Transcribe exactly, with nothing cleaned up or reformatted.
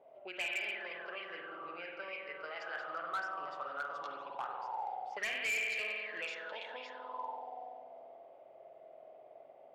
y también el control del cumplimiento de todas las normas y las ordenanzas municipales. Serán de hecho los ojos